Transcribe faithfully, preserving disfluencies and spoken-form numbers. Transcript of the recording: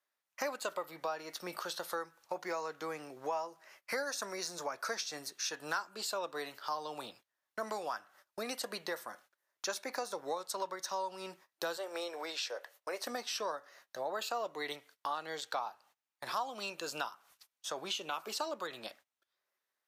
Hey, what's up everybody, it's me Christopher, hope you all are doing well. Here are some reasons why Christians should not be celebrating Halloween. Number one, we need to be different. Just because the world celebrates Halloween doesn't mean we should. We need to make sure that what we're celebrating honors God. And Halloween does not, so we should not be celebrating it.